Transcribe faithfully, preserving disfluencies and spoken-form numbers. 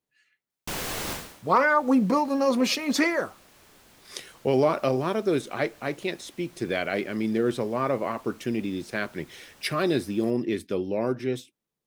Why aren't we building those machines here? Well, a lot, a lot of those, I, I can't speak to that. I, I mean, there is a lot of opportunity that's happening. China is the only is the largest